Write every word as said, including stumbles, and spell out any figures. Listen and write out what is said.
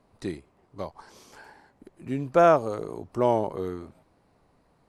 Bon. D'une part, euh, au plan euh,